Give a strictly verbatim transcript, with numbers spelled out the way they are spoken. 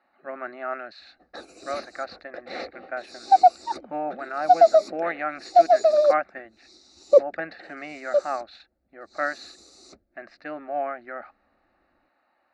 Romanianus wrote Augustine in his Confession, "Oh, when I was a poor young student in Carthage, opened to me your house, your purse, and still more your